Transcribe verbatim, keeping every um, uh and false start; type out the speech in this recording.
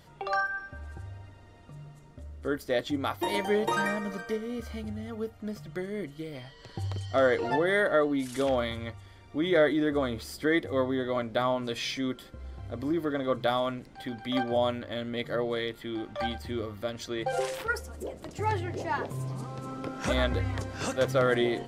Bird statue, my favorite time of the day is hanging out with Mister Bird, yeah. Alright, where are we going? We are either going straight or we are going down the chute. I believe we're going to go down to B one and make our way to B two eventually. First, let's get the treasure chest. And that's already